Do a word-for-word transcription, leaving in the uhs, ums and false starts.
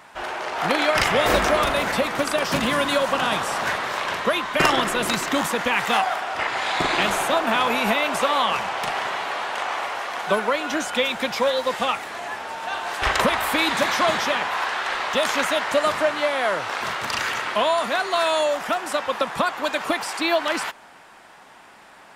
New York's won the draw. They take possession here in the open ice. Great balance as he scoops it back up. And somehow he hangs on. The Rangers gain control of the puck. Quick feed to Trocheck. Dishes it to Lafreniere. Oh, hello. Comes up with the puck with a quick steal. Nice.